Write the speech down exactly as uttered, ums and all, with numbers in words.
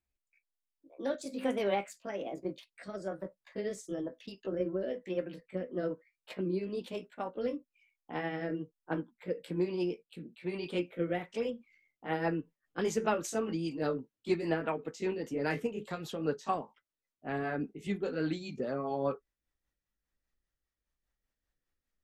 not just because they were ex-players, but because of the person and the people they were, be able to, you know, communicate properly um, and communicate communicate correctly. Um, and it's about somebody, you know, giving that opportunity. And I think it comes from the top. Um, if you've got a leader or